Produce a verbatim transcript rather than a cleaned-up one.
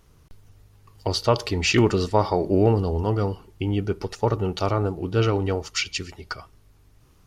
"Ostatkiem sił rozwahał ułomną nogę i niby potwornym taranem uderzał nią w przeciwnika."